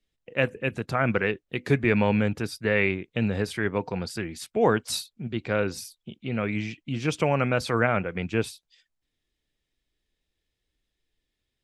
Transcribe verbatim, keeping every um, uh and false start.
at, at the time, but it, it could be a momentous day in the history of Oklahoma City sports because, you know, you, you just don't want to mess around. I mean, just